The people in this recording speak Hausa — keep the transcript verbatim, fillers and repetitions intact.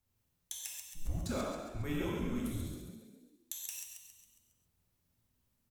buta mai launin baki.